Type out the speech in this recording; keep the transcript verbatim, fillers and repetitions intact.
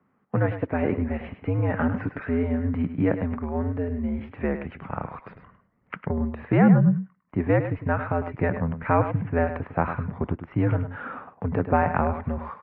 und euch dabei irgendwelche Dinge anzudrehen, die ihr im Grunde nicht wirklich braucht. Und Firmen, die wirklich nachhaltige und kaufenswerte Sachen produzieren und dabei auch noch